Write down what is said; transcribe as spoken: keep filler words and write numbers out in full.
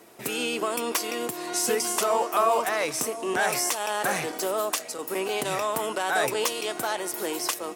B one two six oh oh eight sitting outside of the door, so bring it on. By the way, your body's placed for